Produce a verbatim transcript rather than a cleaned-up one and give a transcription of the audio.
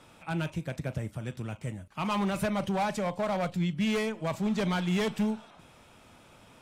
anaki katika taifa letu la Kenya. Ama mnasema tuwaache wakora watuibie, wafunje mali yetu?